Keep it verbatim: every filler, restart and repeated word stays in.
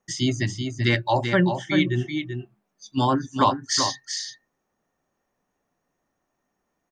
season, they often feed in small flocks.